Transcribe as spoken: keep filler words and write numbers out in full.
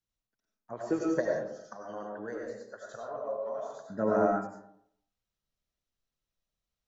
Als seus peus, al nord-oest, es troba el bosc de la